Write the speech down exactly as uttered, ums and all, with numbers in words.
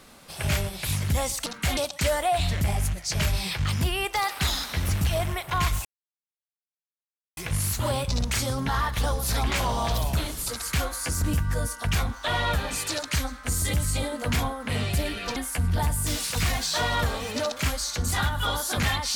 Let's get dirty. That's my jam. I need that uh, to get me off. Sweating till my clothes come off. It's explosive speakers are pumping. Still jumping six in the morning. Tables and glasses for pressure. No question, time for some action.